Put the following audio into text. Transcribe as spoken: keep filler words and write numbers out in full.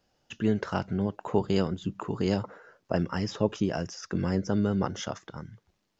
Bei den Spielen traten Nordkorea und Südkorea beim Eishockey als gemeinsame Mannschaft an.